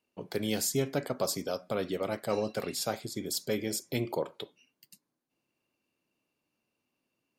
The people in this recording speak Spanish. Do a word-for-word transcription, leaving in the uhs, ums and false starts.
tenía cierta capacidad para llevar a cabo aterrizajes y despegues en corto.